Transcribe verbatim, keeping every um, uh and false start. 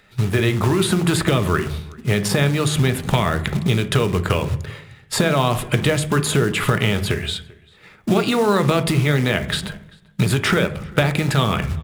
that a gruesome discovery at Samuel Smith Park in Etobicoke set off a desperate search for answers. What you are about to hear next is a trip back in time